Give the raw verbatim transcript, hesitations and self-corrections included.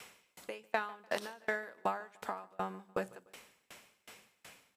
they found another large problem with the